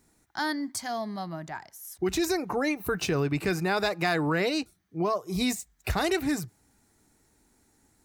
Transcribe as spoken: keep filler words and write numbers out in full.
Until Momo dies. Which isn't great for Chili because now that guy Ray, well, he's kind of his